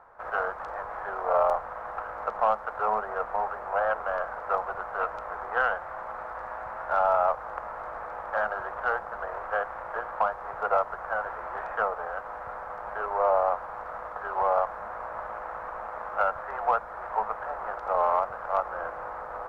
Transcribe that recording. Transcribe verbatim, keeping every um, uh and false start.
into uh, the possibility of moving land masses over the surface of the Earth. Uh, and it occurred to me that this might be a good opportunity, this show there, to, uh, to uh, uh, see what people's opinions are on, on this.